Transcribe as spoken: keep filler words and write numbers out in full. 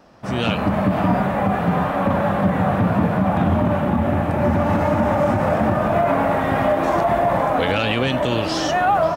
Final. Juega la Juventus.